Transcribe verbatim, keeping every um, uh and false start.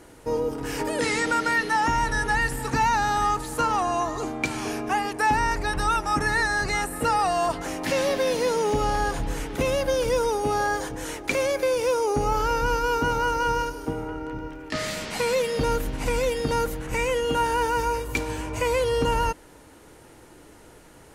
네 맘을 나는 알 수가 없어. 알다가도 모르겠어. Baby you are, baby you are, baby you are. Hey love, hey love, hey love, hey love.